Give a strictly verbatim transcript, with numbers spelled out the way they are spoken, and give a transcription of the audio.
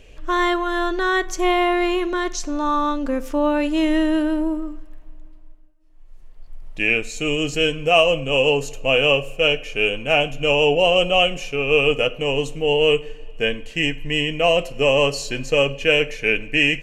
I will not tarry much longer for you. Dear Susan, thou know'st my affection, and no one, I'm sure, that knows more. Then keep me not thus in subjection, because